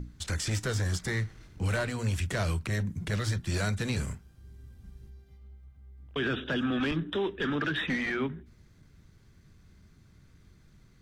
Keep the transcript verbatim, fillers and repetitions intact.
los taxistas en este horario unificado? ¿Qué, qué receptividad han tenido? Pues hasta el momento hemos recibido